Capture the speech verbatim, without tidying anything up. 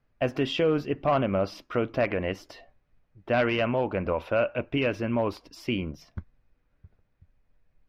As the show's eponymous protagonist, Daria Morgendorffer appears in most scenes.